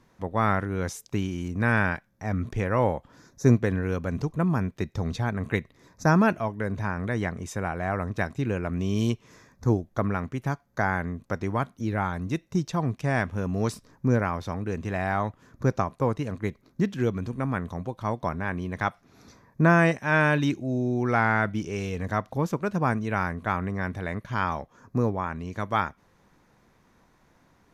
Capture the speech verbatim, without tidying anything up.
บอกว่าเรือสตีน่าแอมเพโรซึ่งเป็นเรือบรรทุกน้ำมันติดธงชาติอังกฤษสามารถออกเดินทางได้อย่างอิสระแล้วหลังจากที่เรือลำนี้ถูกกำลังพิทักษ์การปฏิวัติอิหร่านยึดที่ช่องแคบเฮอร์มุสเมื่อราวสองเดือนที่แล้วเพื่อตอบโต้ที่อังกฤษยึดเรือบรรทุกน้ำมันของพวกเขาก่อนหน้านี้นะครับนายอาลีอูลาบีเอนะครับโฆษกรัฐบาลอิหร่านกล่าวในงานแถลงข่าวเมื่อวานนี้ครับว่า